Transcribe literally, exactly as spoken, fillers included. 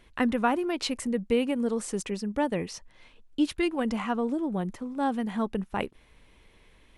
I'm dividing my chicks into big and little sisters and brothers, each big one to have a little one to love and help and fight.